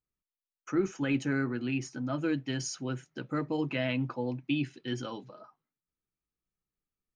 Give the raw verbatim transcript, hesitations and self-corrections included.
Proof later released another diss with The Purple Gang called Beef Is Ova.